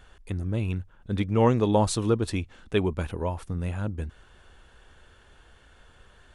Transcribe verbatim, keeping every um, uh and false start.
In the main, and ignoring the loss of liberty, they were better off than they had been.